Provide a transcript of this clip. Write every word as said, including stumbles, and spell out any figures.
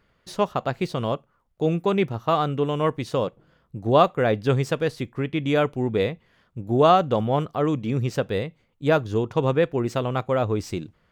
ঊনৈছশ সাতাশী চনত কোঙ্কণী ভাষা আন্দোলনৰ পিছত গোৱাক ৰাজ্য হিচাপে স্বীকৃতি দিয়াৰ পূৰ্বে গোৱা দমন আৰু দিউ হিচাপে ইয়াক যৌথভাৱে পৰিচালনা কৰা হৈছিল।